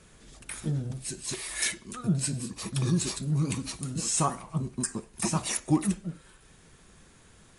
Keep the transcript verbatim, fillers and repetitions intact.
Sa, sa,